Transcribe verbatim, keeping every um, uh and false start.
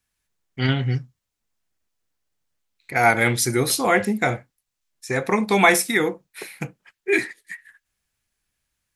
Uhum. Caramba, você deu sorte, hein, cara? Você aprontou mais que eu.